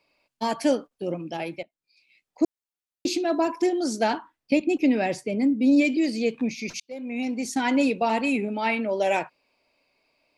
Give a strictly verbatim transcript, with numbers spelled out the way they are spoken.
atıl durumdaydı. Kuruluşuna baktığımızda Teknik Üniversite'nin bin yedi yüz yetmiş üçte Mühendishane-i Bahri-i Hümayun olarak